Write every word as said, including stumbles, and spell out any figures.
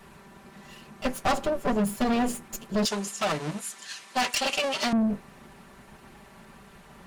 It's often for the silliest little things, like clicking in